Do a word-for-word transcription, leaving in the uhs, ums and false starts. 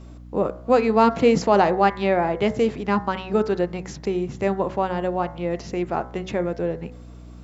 work work in one place for like one year right then save enough money go to the next place then work for another one year to save up then travel to the next